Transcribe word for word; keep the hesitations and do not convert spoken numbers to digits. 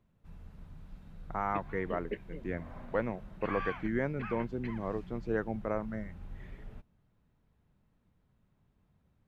Ah, ok, vale, te entiendo. Bueno, por lo que estoy viendo, entonces mi mejor opción sería comprarme